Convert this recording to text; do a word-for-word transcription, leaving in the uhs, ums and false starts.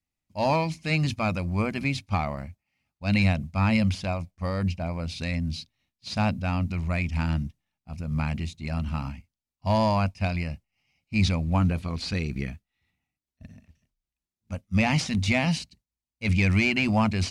all things by the word of his power, when he had by himself purged our sins, sat down at the right hand of the Majesty on high. Oh, I tell you, he's a wonderful Savior. Uh, but may I suggest, if you really want to